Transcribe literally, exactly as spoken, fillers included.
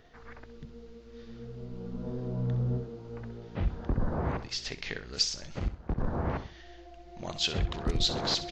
At least take care of this thing. Monster that grows and explodes.